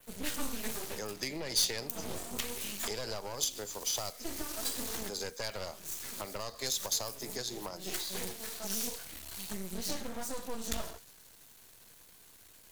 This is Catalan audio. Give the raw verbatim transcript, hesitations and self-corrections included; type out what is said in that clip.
El dic naixent era llavors reforçat des de terra, amb roques basàltiques i màgics.